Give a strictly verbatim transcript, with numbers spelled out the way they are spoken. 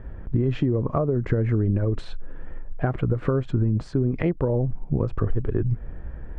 The issue of other Treasury notes after the first of the ensuing April was prohibited.